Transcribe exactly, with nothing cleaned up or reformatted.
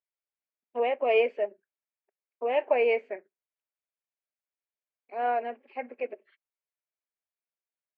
هواية كويسة. هواية كويسة. اه انا بحب كده.